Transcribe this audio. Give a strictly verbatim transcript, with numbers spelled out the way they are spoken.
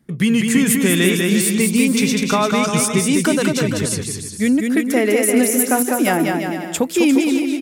bin iki yüz T L istediğin çeşit kahveyi istediğin kadar içebilirsin. Günlük kırk T L'ye sınırsız kahve mi yani? Çok iyi mi?